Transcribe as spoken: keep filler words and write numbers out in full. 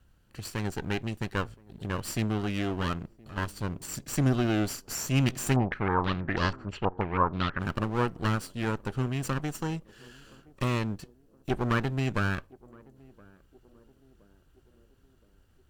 interesting is it made me think of, you know, Simu Liu when Austin, Simu Liu's singing career when the Austin Swept the World Not Gonna Happen Award last year at the Kumis, obviously. And it reminded me that